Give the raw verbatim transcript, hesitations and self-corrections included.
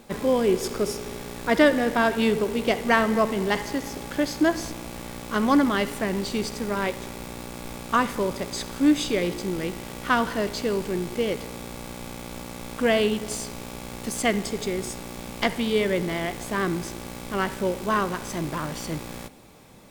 boys, because I don't know about you, but we get round robin letters at Christmas, and one of my friends used to write, I thought excruciatingly, how her children did. Grades, percentages, every year in their exams, and I thought, wow, that's embarrassing.